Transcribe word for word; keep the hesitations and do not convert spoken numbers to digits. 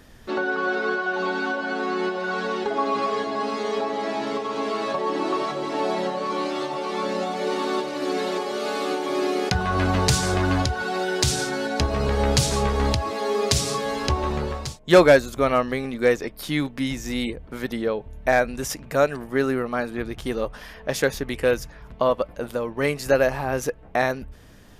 Yo guys, what's going on? I'm bringing you guys a Q B Z video, and this gun really reminds me of the Kilo, especially because of the range that it has and